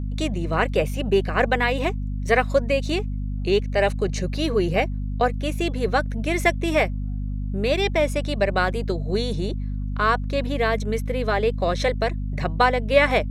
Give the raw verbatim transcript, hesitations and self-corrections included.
कि दीवार कैसी बेकार बनाई है, ज़रा खुद देखिए, एक तरफ को झुकी हुई है और किसी भी वक्त गिर सकती है। मेरे पैसे की बर्बादी तो हुई ही, आपके भी राजमिस्त्री वाले कौशल पर धब्बा लग गया है।